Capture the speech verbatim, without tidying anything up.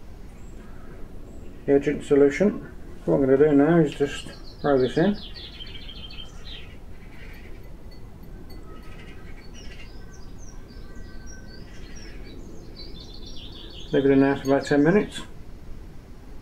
the agent solution. What I'm going to do now is just throw this in. Leave it in there for about ten minutes.